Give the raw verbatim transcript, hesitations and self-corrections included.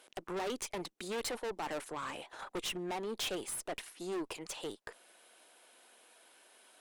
a bright and beautiful butterfly, which many chase but few can take.